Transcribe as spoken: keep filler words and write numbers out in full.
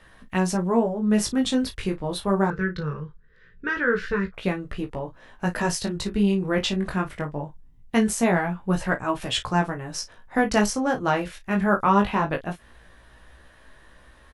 As a rule, Miss Minchin's pupils were rather dull, matter-of-fact young people, accustomed to being rich and comfortable, and Sarah, with her elfish cleverness, her desolate life, and her odd habit of